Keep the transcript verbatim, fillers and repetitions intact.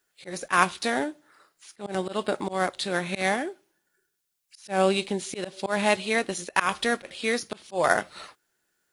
Here's after. Let's go in a little bit more up to her hair. So you can see the forehead here. This is after, but here's before.